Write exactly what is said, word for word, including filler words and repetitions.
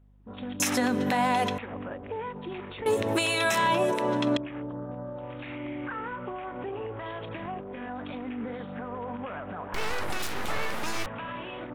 Still bad, but if you treat me right, I will be the best girl in this whole world. No,